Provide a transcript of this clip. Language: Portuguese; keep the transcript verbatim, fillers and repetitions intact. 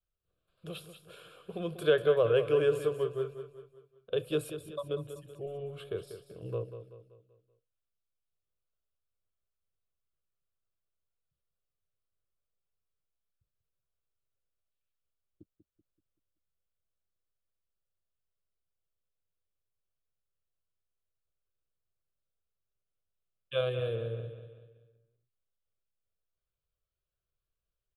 O mundo teria acabado. É que ele ia ser uma coisa. É que ia ser totalmente tipo. Esquece. Não dá. Yeah, yeah, yeah.